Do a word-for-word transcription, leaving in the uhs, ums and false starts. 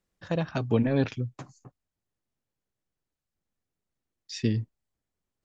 Viajar a Japón a verlo. Sí.